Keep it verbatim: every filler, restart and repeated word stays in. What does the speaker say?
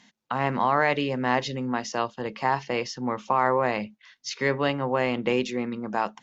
I am already imagining myself at a cafe somewhere far away, scribbling away and daydreaming about the